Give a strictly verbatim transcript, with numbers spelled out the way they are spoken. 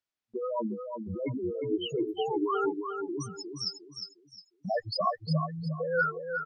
Microsoft,